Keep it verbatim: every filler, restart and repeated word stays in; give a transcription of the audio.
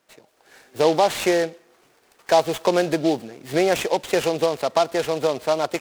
Zauważcie kazus Komendy Głównej. Zmienia się opcja rządząca, partia rządząca natychmiast